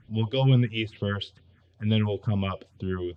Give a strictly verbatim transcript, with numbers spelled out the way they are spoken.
we'll go in the east first, and then we'll come up through